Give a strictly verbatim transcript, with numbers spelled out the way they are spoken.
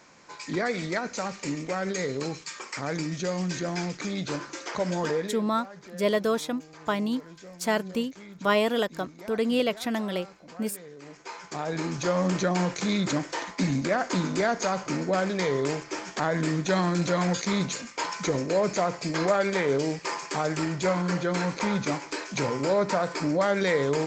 ìyá ìyá ta kì í wálẹ̀ o àlùjọ́njọ́n കീജം. ചുമ, ജലദോഷം, പനി, ഛർദി, വയറിളക്കം തുടങ്ങിയ ലക്ഷണങ്ങളെ നിസ് ജọ̀wọ́ takùn wálẹ̀ o.